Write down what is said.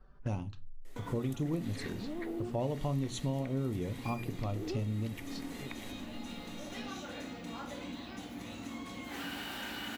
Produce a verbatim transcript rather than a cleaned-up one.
that, according to witnesses, the fall upon this small area occupied ten minutes.